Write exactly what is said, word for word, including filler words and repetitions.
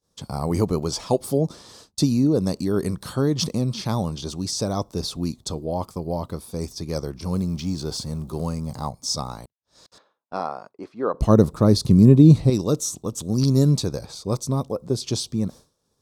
Uh, we hope it was helpful to you and that you're encouraged and challenged as we set out this week to walk the walk of faith together, joining Jesus in going outside. Uh, if you're a part of Christ community, hey, let's let's lean into this. Let's not let this just be an